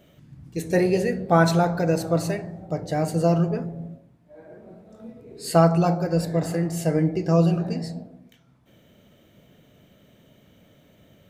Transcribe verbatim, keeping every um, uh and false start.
किस तरीके से, पाँच लाख का दस परसेंट पचास हज़ार रुपये, सात लाख का दस परसेंट सेवेंटी थाउजेंड रुपीज़,